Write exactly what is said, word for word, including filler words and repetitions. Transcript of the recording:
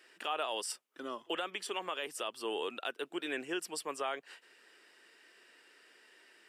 geradeaus. Genau. Und dann biegst du nochmal rechts ab. So. Und gut, in den Hills muss man sagen,